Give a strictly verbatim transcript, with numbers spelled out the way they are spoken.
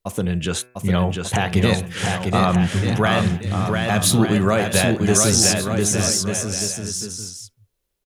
Nothing and just you know just pack it in, pack it um, in. Brad, um, Brad, absolutely right. Absolutely that this right. is this is this is this is.